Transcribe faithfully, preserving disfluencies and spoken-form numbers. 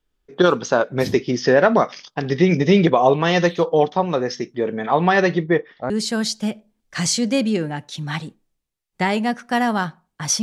Destekliyorum mesela mesleki hisseler ama hani dediğin, dediğin gibi Almanya'daki ortamla destekliyorum yani. Almanya'daki bir 優勝して歌手デビューが決まり、大学からは足